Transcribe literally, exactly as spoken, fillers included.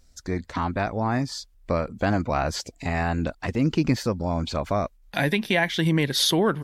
It's good combat-wise, but Venom Blast, and I think he can still blow himself up. I think he actually he made a sword